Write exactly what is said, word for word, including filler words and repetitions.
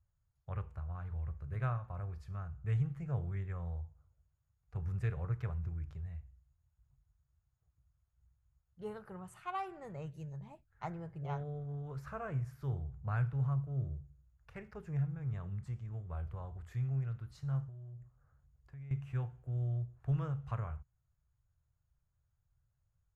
어렵다. 와 이거 어렵다. 내가 말하고 있지만 내 힌트가 오히려 더 문제를 어렵게 만들고 있긴 해. 얘가 그러면 살아있는 애기는 해? 아니면 그냥 어, 살아있어. 말도 하고 캐릭터 중에 한 명이야. 움직이고 말도 하고 주인공이랑 또 친하고 되게 귀엽고 보면 바로 알